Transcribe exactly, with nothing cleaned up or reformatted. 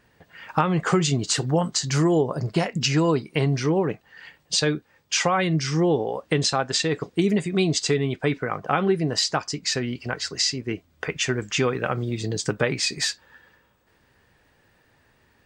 I'm encouraging you to want to draw and get joy in drawing. So try and draw inside the circle, even if it means turning your paper around. I'm leaving the static so you can actually see the picture of joy that I'm using as the basis.